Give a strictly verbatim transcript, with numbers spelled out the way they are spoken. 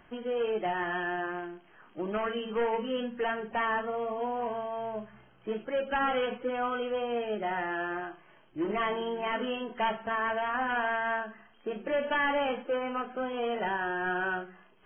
un olivo bien plantado siempre parece olivera, y una niña bien casada siempre parece mozuela.